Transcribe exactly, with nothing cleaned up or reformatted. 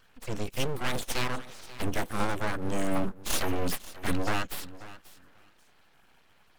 for the in-grace channel and get all of our new shows and alerts